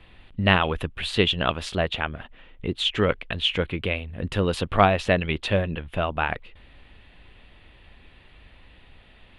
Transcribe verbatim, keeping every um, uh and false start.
Now, with the precision of a sledgehammer, it struck and struck again until the surprised enemy turned and fell back.